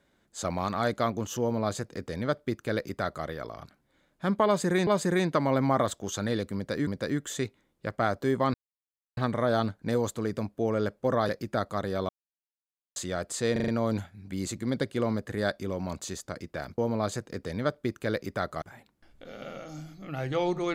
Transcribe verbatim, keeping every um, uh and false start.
samaan aikaan kun suomalaiset etenivät pitkälle Itä-Karjalaan. Hän palasi rintamalle marraskuussa tuhatyhdeksänsataaneljäkymmentäyksi ja päätyi vanhan rajan Neuvostoliiton puolelle Pora- ja Itä-Karjala sijaitsee noin viisikymmentä kilometriä Ilomantsista itään. Suomalaiset etenivät pitkälle Itä-Karjalaan. Minä jouduin